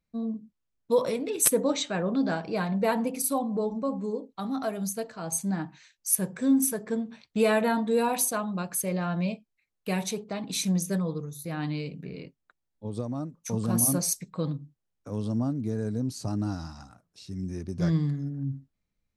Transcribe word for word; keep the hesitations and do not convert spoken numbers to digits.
Hmm. Bu e, neyse boş ver onu da, yani bendeki son bomba bu, ama aramızda kalsın ha. Sakın sakın bir yerden duyarsam bak Selami, gerçekten işimizden oluruz yani. Bir- O zaman o çok zaman hassas bir konu. o zaman gelelim sana. Şimdi bir dakika. Hmm.